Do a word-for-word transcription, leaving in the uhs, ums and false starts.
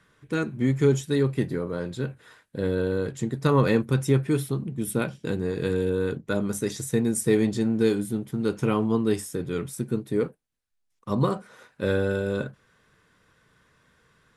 büyük ölçüde yok ediyor bence. Ee, çünkü tamam empati yapıyorsun güzel. Hani e, ben mesela işte senin sevincini de üzüntünü de travmanı da hissediyorum. Sıkıntı yok. Ama e,